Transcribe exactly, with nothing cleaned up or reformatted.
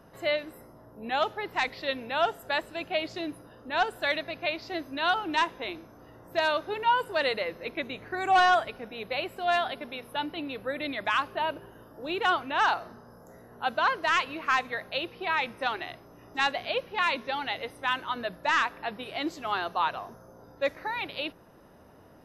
No protection, no specifications, no certifications, no nothing. So who knows what it is? It could be crude oil, it could be base oil, it could be something you brewed in your bathtub. We don't know. Above that, you have your A P I donut. Now the A P I donut is found on the back of the engine oil bottle. The current A P I